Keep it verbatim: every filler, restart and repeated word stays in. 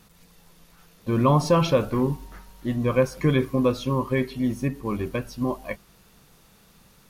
De l'ancien château, il ne reste que les fondations réutilisées pour les bâtiments actuels.